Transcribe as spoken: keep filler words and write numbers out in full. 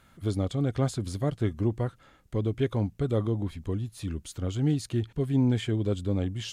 Wyznaczone klasy w zwartych grupach pod opieką pedagogów i policji lub straży miejskiej powinny się udać do najbliższej